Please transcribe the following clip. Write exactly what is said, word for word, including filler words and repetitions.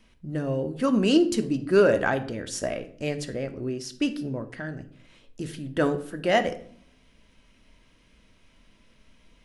"No, you'll mean to be good, I dare say," answered Aunt Louise, speaking more kindly, "if you don't forget it."